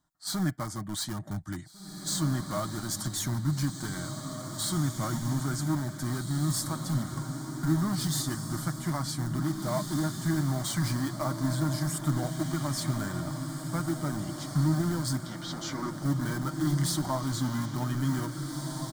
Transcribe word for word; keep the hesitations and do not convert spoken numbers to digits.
Ce n'est pas un dossier incomplet. Ce n'est pas des restrictions budgétaires. Ce n'est pas une mauvaise volonté administrative. Le logiciel de facturation de l'État est actuellement sujet à des ajustements opérationnels. Pas de panique, nos meilleures équipes sont sur le problème et il sera résolu dans les meilleurs...